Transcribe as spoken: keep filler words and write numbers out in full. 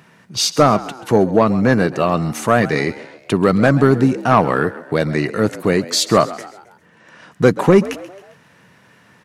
stopped for one minute on Friday to remember the hour when the earthquake struck. The quake